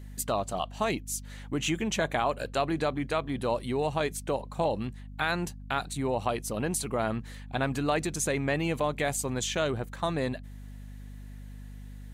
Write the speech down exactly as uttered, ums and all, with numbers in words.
Startup Heights, which you can check out at w w w dot your heights dot com and at Your Heights on Instagram. And I'm delighted to say many of our guests on this show have come in